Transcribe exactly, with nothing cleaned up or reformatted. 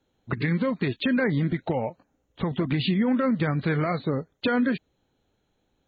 그등족대 친다 인비고 속도 계시 용정 장세 라서 짠데